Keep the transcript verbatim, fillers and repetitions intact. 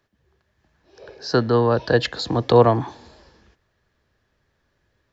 садовая тачка с мотором